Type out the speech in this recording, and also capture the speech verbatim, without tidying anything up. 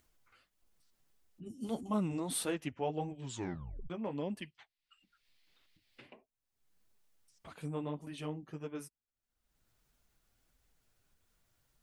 Não- mano, não sei, tipo, ao longo dos anos. Não, não, não, tipo, pá, que não, não, a religião cada vez